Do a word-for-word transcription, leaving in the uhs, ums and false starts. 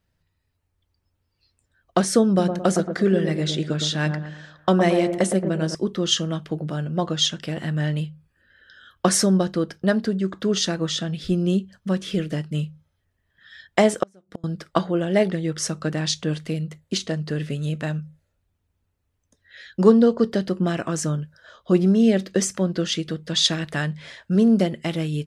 A szombat az a különleges igazság, amelyet ezekben az utolsó napokban magasra kell emelni. A szombatot nem tudjuk túlságosan hinni vagy hirdetni. Ez az a pont, ahol a legnagyobb szakadás történt Isten törvényében. Gondolkodtatok már azon, hogy miért összpontosította sátán minden erejét